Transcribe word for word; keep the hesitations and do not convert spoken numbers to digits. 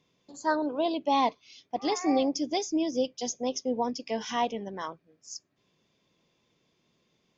Sound really bad, but listening to this music just makes me want to go hide in the mountains.